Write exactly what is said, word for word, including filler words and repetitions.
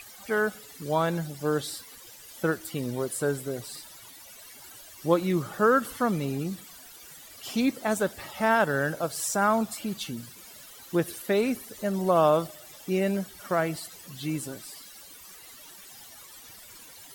chapter one, verse thirteen, where it says this: "What you heard from me, keep as a pattern of sound teaching, with faith and love in Christ Jesus."